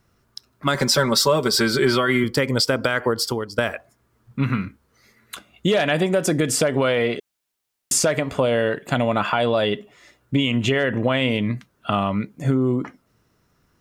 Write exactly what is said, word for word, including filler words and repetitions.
my concern with Slovis is, is are you taking a step backwards towards that? Mm-hmm. Yeah, and I think that's a good segue. Second player kind of want to highlight being Jared Wayne, um, who